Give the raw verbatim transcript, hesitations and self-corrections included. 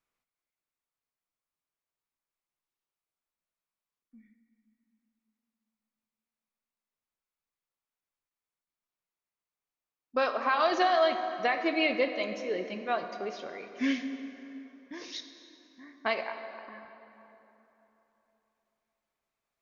But how is that like that could be a good thing too. Like think about like Toy Story. Like